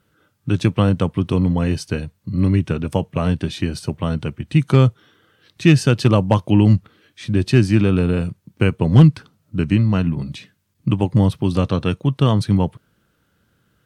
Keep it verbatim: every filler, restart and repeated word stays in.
De ce planeta Pluto nu mai este numită, de fapt, planetă și este o planetă pitică? Ce este acela baculum și de ce zilele pe Pământ devin mai lungi? După cum am spus data trecută, am schimbat